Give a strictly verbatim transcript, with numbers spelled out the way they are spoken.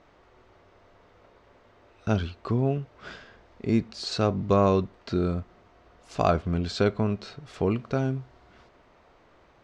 There you go. It's about uh, five millisecond falling time.